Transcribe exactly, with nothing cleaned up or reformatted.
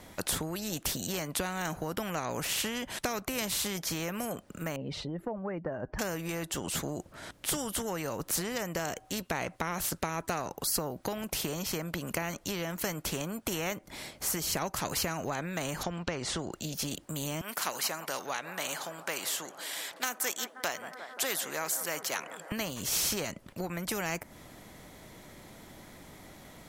厨艺体验专案活动老师，到电视节目《美食风味》的特约主厨，著作有职人的一百八十八道手工甜咸饼干一人份甜点，是小烤箱完美烘焙术，以及棉烤箱的完美烘焙术。那这一本最主要是在讲内馅，我们就来